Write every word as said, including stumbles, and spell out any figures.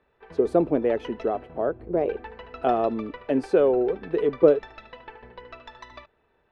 So at some point they actually dropped Park. Right. Um, and so, they, but